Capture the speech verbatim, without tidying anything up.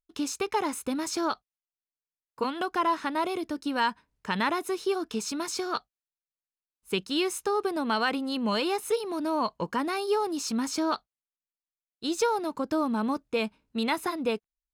消してから捨てましょう。コンロから離れるときは必ず火を消しましょう。石油ストーブの周りに燃えやすいものを置かないようにしましょう。以上のことを守って皆さんで